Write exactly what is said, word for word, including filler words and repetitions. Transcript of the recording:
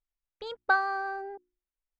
ピンポーン。